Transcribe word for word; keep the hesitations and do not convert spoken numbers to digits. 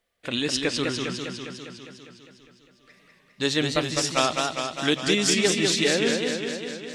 Deuxième partie sera le désir du ciel.